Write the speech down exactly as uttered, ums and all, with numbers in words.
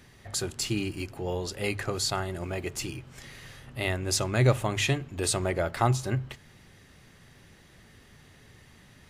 x of t equals a cosine omega t. And this omega function, this omega constant,